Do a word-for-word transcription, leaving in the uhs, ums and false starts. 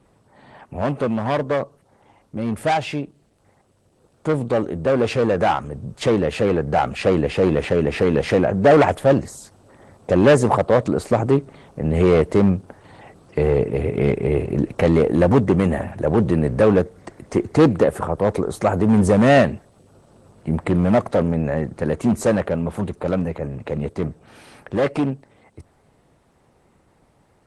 ما هو انت النهارده ما ينفعش تفضل الدوله شايله دعم، شايله شايله الدعم، شايله شايله شايله شايله شايله الدوله هتفلس. كان لازم خطوات الاصلاح دي ان هي يتم كان لابد منها، لابد ان الدوله تبدا في خطوات الاصلاح دي من زمان، يمكن من اكتر من ثلاثين سنه كان المفروض الكلام ده كان كان يتم. لكن